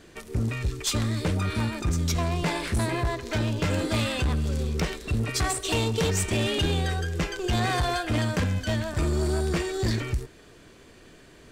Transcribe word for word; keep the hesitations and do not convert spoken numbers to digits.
Trying hard to try hard, baby. Just can't keep still.